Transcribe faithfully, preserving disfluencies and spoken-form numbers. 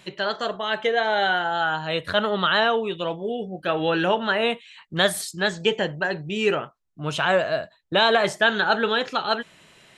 التلاتة أربعة كده هيتخانقوا معاه ويضربوه وك... واللي هم إيه، ناس ناس جتت بقى كبيرة، مش عارف. لا لا استنى، قبل ما يطلع، قبل